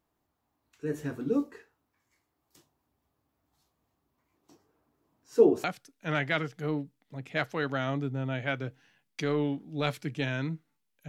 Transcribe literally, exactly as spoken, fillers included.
Let's have a look. So left, and I got to go like halfway around, and then I had to go left again.